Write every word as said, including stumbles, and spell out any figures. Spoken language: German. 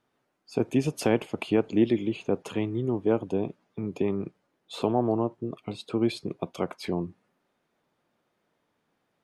Seit dieser Zeit verkehrt lediglich der Trenino Verde in den Sommermonaten als Touristenattraktion.